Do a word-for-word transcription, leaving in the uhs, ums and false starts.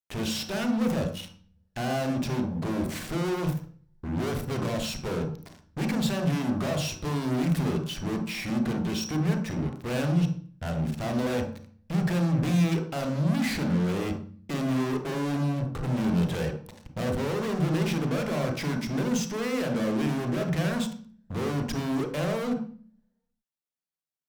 to stand with us and to go forth with the gospel. We can send you gospel leaflets which you can distribute to your friends and family. You can be a missionary in your own community. Now, for all the information about our church ministry and our radio broadcast, go to L